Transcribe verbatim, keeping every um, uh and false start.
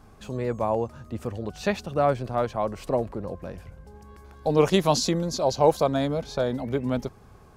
meer bouwen die voor honderdzestigduizend huishoudens stroom kunnen opleveren. Onder regie van Siemens als hoofdaannemer zijn op dit moment de